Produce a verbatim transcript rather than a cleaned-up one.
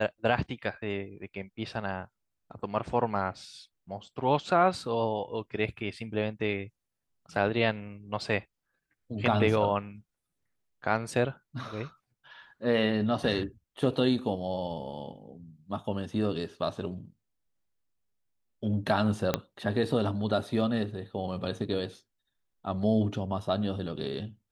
dr- drásticas de, de que empiezan a, a tomar formas monstruosas o, o crees que simplemente saldrían, no sé, Un gente cáncer. con cáncer? ¿Ok? Eh, no sé, yo estoy como más convencido que va a ser un, un cáncer, ya que eso de las mutaciones es como me parece que ves a muchos más años de lo que